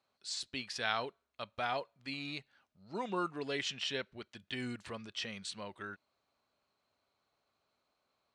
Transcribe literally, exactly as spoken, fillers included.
speaks out about the rumored relationship with the dude from the Chainsmokers.